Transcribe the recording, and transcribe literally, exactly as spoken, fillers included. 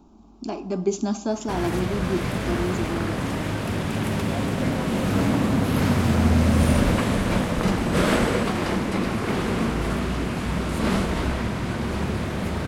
like the businesses lah, like really big companies and all that.